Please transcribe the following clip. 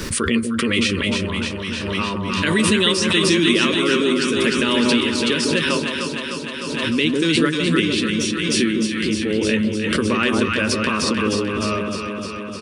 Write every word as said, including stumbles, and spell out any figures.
for information. Um, everything else that they do, the algorithms, the technology, is just to help make those recommendations to people and provide the best possible uh,